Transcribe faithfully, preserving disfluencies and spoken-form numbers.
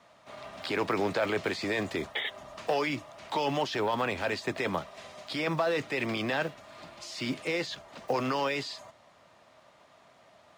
Quiero preguntarle, presidente, hoy, ¿cómo se va a manejar este tema? ¿Quién va a determinar si es o no es